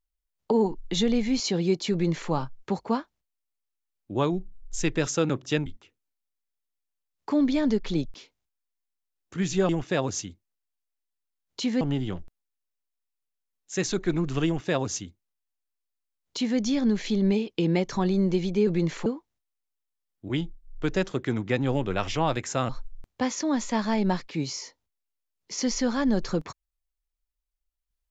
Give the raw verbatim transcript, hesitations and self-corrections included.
Oh, je l'ai vu sur YouTube une fois. Pourquoi? Waouh, ces personnes obtiennent clics. Combien de clics? Plusieurs y ont faire aussi. Tu veux millions. C'est ce que nous devrions faire aussi. Tu veux dire nous filmer et mettre en ligne des vidéos une fois? Oui, peut-être que nous gagnerons de l'argent avec ça. Passons à Sarah et Marcus. Ce sera notre